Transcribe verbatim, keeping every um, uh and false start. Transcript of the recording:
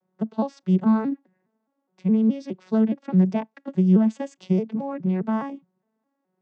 The pulse beat on. Tinny music floated from the deck of the U S S Kidd moored nearby.